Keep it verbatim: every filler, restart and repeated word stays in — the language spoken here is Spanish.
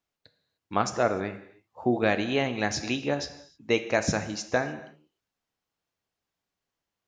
Más tarde, jugaría en las ligas de Kazajistán